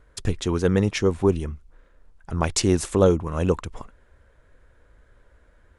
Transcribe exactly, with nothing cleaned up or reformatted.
This picture was a miniature of William, and my tears flowed when I looked upon it.